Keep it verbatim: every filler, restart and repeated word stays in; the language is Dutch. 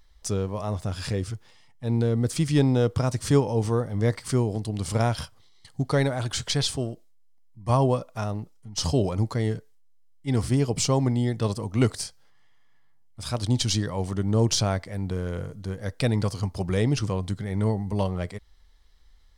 uh, wel aandacht aan gegeven. En uh, met Vivian uh, praat ik veel over en werk ik veel rondom de vraag... hoe kan je nou eigenlijk succesvol bouwen aan een school? En hoe kan je innoveren op zo'n manier dat het ook lukt? Het gaat dus niet zozeer over de noodzaak en de, de erkenning dat er een probleem is... hoewel het natuurlijk een enorm belangrijk